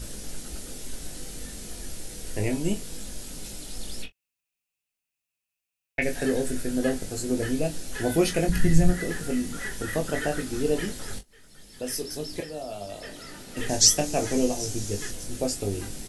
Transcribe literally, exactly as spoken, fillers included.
فاهمني؟ حاجات حلوه قوي في الفيلم ده وتفاصيله جميله وما فيهوش كلام كتير زي ما انت قلت في في الفتره بتاعت الجزيره دي، بس قصاد كده انت هتستمتع بكل لحظه فيه بجد. كاستاوي